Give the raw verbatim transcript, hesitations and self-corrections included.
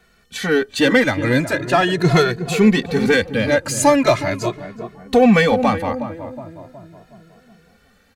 是姐妹两个人再加一个兄弟，对不对？对，三个孩子都没有办法。